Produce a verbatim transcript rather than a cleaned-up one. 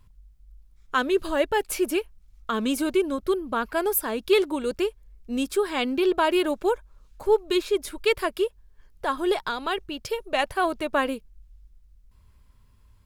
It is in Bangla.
আমি ভয় পাচ্ছি যে আমি যদি নতুন বাঁকানো সাইকেলগুলোতে নিচু হ্যান্ডেলবারের ওপর খুব বেশি ঝুঁকে থাকি তাহলে আমার পিঠে ব্যথা হতে পারে।